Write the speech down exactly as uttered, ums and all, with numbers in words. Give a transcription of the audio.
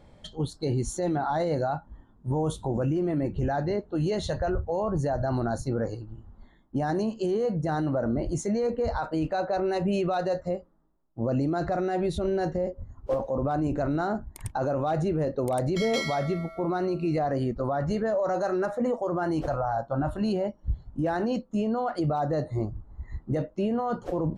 उसके हिस्से में आएगा वो उसको वलीमे में खिला दे तो ये शक्ल और ज़्यादा मुनासिब रहेगी। यानी एक जानवर में, इसलिए कि अकीका करना भी इबादत है, वलीमा करना भी सुन्नत है और क़ुरबानी करना अगर वाजिब है तो वाजिब है, वाजिब क़ुरबानी की जा रही है तो वाजिब है, और अगर नफली क़ुरबानी कर रहा है तो नफली है। यानी तीनों इबादत हैं। जब तीनों